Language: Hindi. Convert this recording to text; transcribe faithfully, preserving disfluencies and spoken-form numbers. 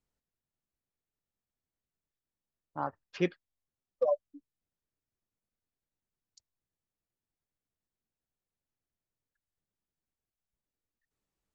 हाँ फिर तो